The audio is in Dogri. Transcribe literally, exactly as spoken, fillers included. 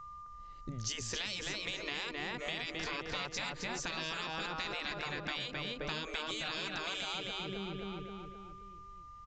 जिसलै इस म्हीनै मेरे खाते च सालाना भत्ते दी रकम पेई तां मिगी राहत मिली।